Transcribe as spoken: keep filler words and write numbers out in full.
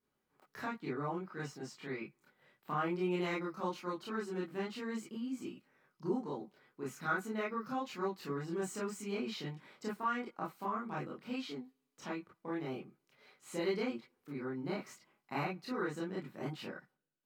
Cut your own Christmas tree. Finding an agricultural tourism adventure is easy. Google Wisconsin Agricultural Tourism Association to find a farm by location, type, or name. Set a date for your next ag tourism adventure.